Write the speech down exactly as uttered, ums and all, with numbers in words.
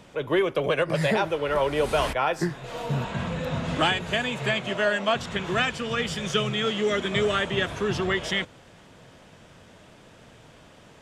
Agree with the winner, but they have the winner, O'Neal Bell. Guys? Ryan Kenny, thank you very much. Congratulations, O'Neal. You are the new I B F Cruiserweight champion.